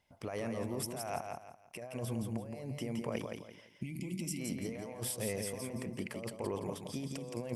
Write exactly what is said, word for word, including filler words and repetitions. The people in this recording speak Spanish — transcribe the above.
playa nos gusta quedarnos un buen tiempo ahí. No importa si llegamos eh, solamente picados por los mosquitos, no